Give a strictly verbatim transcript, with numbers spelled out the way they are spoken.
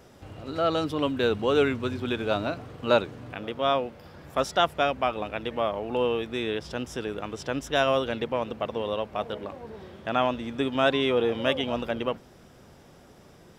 நல்லா இல்லைன்னு சொல்ல முடியாது. போதை ஒழிப்பு பற்றி சொல்லியிருக்காங்க, நல்லா இருக்குது. கண்டிப்பாக ஃபஸ்ட் ஹாஃப்காக பார்க்கலாம். கண்டிப்பாக அவ்வளோ இது ஸ்டன்ஸ் இருக்குது. அந்த ஸ்டன்ஸுக்காகவாது கண்டிப்பாக வந்து படத்தை ஒரு தடவை பார்த்துக்கலாம். ஏன்னா வந்து இதுக்கு மாதிரி ஒரு மேக்கிங் வந்து கண்டிப்பாக